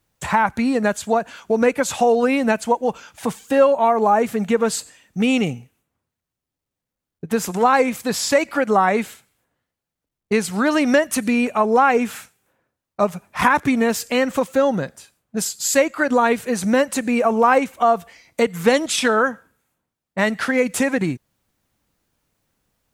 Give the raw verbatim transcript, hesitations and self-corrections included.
happy, and that's what will make us holy, and that's what will fulfill our life and give us meaning. That this life, this sacred life, is really meant to be a life of happiness and fulfillment. This sacred life is meant to be a life of adventure and creativity.